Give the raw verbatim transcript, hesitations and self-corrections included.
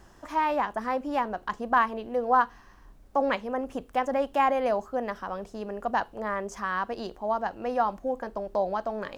แค่อยากจะให้พี่แยมแบบอธิบายให้นิดนึงว่าตรงไหนที่มันผิดแก้จะได้แก้ได้เร็วขึ้นนะคะบางทีมันก็แบบงานช้าไปอีกเพราะว่าแบบไม่ยอมพูดกันตรงๆว่าตรงไหน